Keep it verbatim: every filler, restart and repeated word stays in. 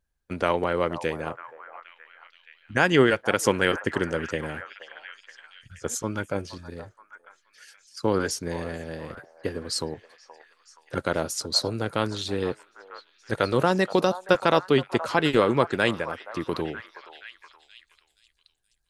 なんだお前はみたいな。何をやったらそんな寄ってくるんだみたいな。そんな感じで。そうですね。いやでもそう。だからそう、そんな感じで。だから野良猫だったからといって狩りはうまくないんだなっていうことを